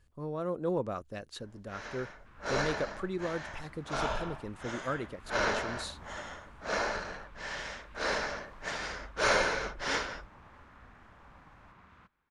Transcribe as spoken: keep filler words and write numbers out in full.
"Oh, I don't know about that," said the doctor. "They make up pretty large packages of pemmican for the Arctic expeditions."